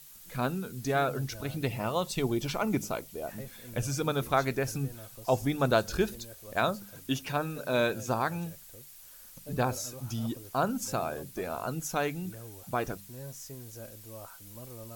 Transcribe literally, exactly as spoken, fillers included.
kann der entsprechende Herr theoretisch angezeigt werden. Es ist immer eine Frage dessen, auf wen man da trifft. Ja? Ich kann äh, sagen, dass die Anzahl der Anzeigen weiter